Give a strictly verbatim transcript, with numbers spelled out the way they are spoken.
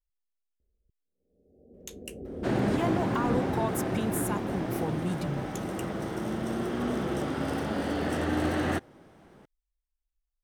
Yellow arrow cut pin circle for middle.